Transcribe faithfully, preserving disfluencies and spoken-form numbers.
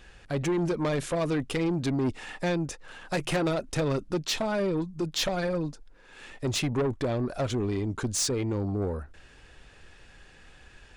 I dreamed that my father came to me, and I cannot tell it. The child, the child!" And she broke down utterly and could say no more.